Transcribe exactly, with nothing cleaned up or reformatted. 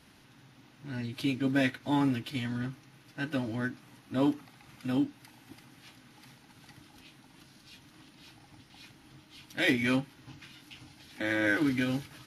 Uh, you can't go back on the camera. That don't work. Nope. Nope. There you go. There we go.